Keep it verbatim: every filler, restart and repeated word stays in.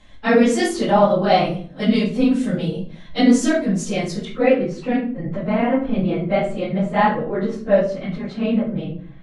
I resisted all the way, a new thing for me, and a circumstance which greatly strengthened the bad opinion Bessie and Miss Abbott were disposed to entertain of me.